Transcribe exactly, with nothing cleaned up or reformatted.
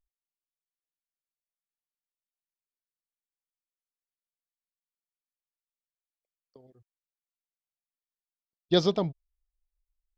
Doğru. Ya, zaten